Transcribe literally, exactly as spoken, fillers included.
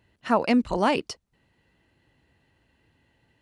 How impolite.